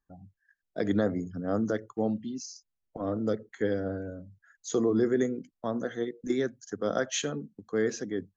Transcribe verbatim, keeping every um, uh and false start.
اجنبي، يعني عندك ون بيس وعندك سولو ليفلنج وعندك حاجات ديت بتبقى اكشن وكويسه جدا.